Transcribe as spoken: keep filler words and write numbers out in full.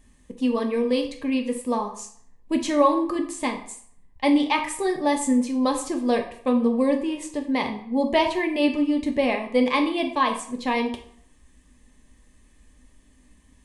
with you on your late grievous loss, which your own good sense, and the excellent lessons you must have learnt from the worthiest of men, will better enable you to bear than any advice which I am